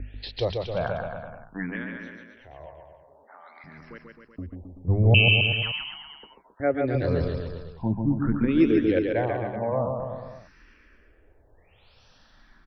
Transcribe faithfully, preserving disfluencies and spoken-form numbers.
Stuck back. Heaven and earth, who could neither get down or up.